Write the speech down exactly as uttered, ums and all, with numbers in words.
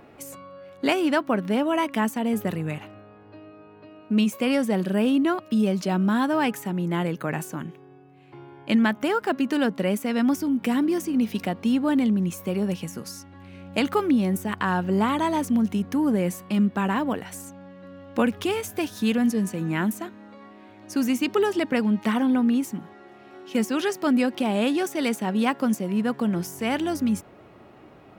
Leído por Débora Cázares de Rivera. Misterios del reino y el llamado a examinar el corazón. En Mateo capítulo trece vemos un cambio significativo en el ministerio de Jesús. Él comienza a hablar a las multitudes en parábolas. ¿Por qué este giro en su enseñanza? Sus discípulos le preguntaron lo mismo. Jesús respondió que a ellos se les había concedido conocer los misterios